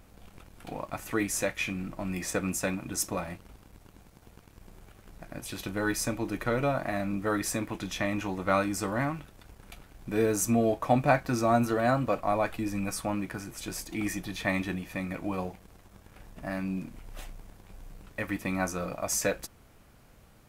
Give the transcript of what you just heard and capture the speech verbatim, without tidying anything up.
or a three section on the seven segment display. It's just a very simple decoder and very simple to change all the values around. There's more compact designs around, but I like using this one because it's just easy to change anything at will, and everything has a, a set